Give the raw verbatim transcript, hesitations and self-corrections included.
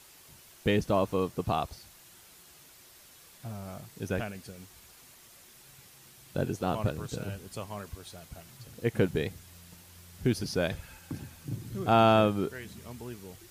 based off of the Pops? Uh, is that Pennington? That is not Pennington. It's a hundred percent Pennington. It could be. Who's to say? Um, crazy, unbelievable.